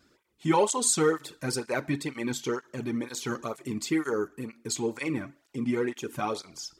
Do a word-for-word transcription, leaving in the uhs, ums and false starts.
He also served as a deputy minister and the Minister of Interior in Slovenia in the early two thousands.